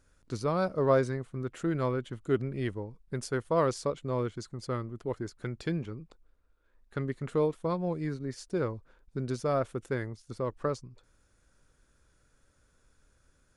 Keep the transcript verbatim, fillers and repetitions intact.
Desire arising from the true knowledge of good and evil, insofar as such knowledge is concerned with what is contingent, can be controlled far more easily still than desire for things that are present.